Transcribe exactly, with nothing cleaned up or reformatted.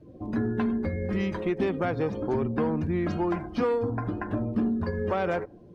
y que te vayas por donde voy yo para